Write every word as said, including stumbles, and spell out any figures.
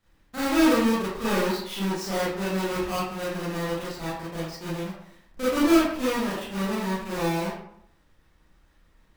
I went to read the quiz, she had said when we were talking over the matter just after Thanksgiving, but we don't care much for them after all.